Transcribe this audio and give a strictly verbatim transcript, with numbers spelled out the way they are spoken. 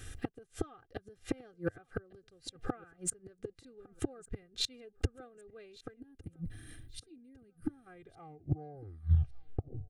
At the thought of the failure of her little surprise and of the two and fourpence she had thrown away for nothing, she nearly cried outright.